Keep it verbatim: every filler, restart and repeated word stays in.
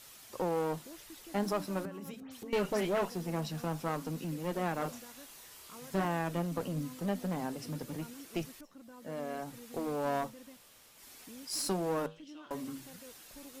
Och en sak som är väldigt viktig att säga också, så kanske framförallt om yngre, det är att världen på internet, den är liksom inte på riktigt. Eh, och så um,